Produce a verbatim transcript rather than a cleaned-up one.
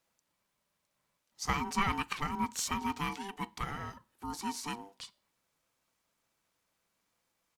Seien Sie eine kleine Zelle der Liebe da, wo Sie sind.